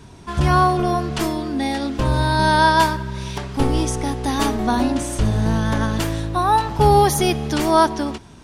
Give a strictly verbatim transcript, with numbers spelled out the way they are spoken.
Joulun tunnelmaa kuiskata vain saa, on kuusi tuotu.